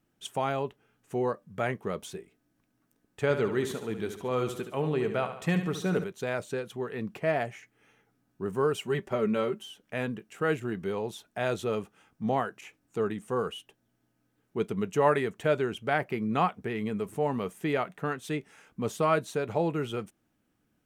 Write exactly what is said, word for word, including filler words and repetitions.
filed for bankruptcy. Tether recently disclosed that only about ten percent of its assets were in cash, reverse repo notes, and treasury bills as of March thirty-first. With the majority of Tether's backing not being in the form of fiat currency, Mossad said holders of